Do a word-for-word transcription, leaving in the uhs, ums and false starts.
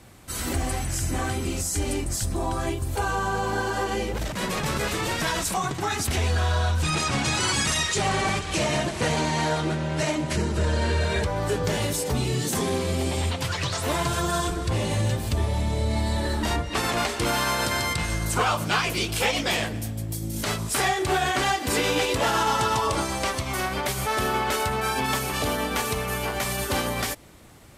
X ninety-six point five. That's Fort Worth's K-Love. Jack F M, Vancouver, the best music. F M. twelve ninety K-Man. San Bernardino.